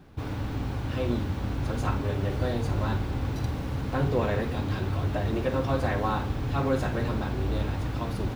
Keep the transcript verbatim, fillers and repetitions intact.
ให้สักสามเดือนเนี่ยก็ยังสามารถตั้งตัวอะไรได้การทันก่อนแต่ทีนี้ก็ต้องเข้าใจว่าถ้าบริษัทไม่ทำแบบนี้เนี่ยอาจจะเข้าสู่